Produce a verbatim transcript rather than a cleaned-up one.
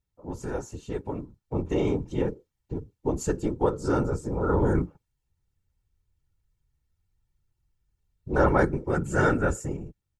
você assistia quando, quando, tem, tinha, quando você tinha quantos anos, assim, mais ou menos? Não, mas com quantos anos, assim?